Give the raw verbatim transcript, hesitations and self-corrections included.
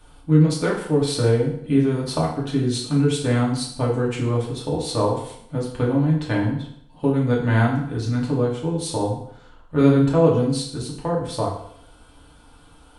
We must therefore say either that Socrates understands by virtue of his whole self, as Plato maintained, holding that man is an intellectual soul, or that intelligence is a part of Socrates.